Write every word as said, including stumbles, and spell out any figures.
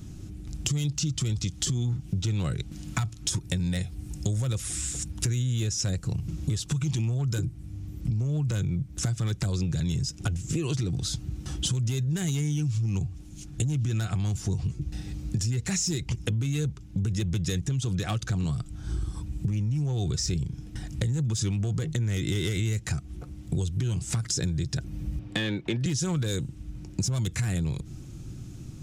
twenty twenty-two January up to Ene, over the f- three-year cycle, we've spoken to more than more than five hundred thousand Ghanaians at various levels. So the na ye who know any be na amanfo hu. The kase ebeye beje beje in terms of the outcome no. We knew what we were saying. And the Bosimbo was built on facts and data. And indeed some of the some of the kind